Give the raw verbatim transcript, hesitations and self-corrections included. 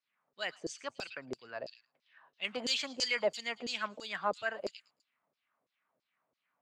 वो एक्सिस के परपेंडिकुलर है। इंटीग्रेशन के लिए डेफिनेटली हमको यहाँ पर एक